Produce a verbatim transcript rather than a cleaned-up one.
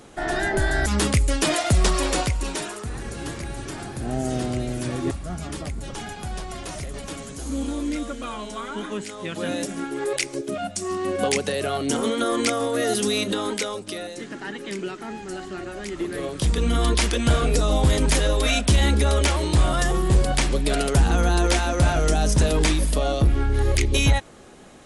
But what they don't know, no, no is we don't, don't get. Ketarik yang belakang malah selangkangan jadi naik. Keeping on, keeping on going till we can't go no more. We're gonna ride, ride, ride, ride, ride till we fall. Yeah.